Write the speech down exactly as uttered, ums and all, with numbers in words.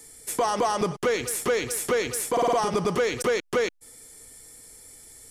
Bomb on the bass, bass, bass, bomb on the bass, bass, bass.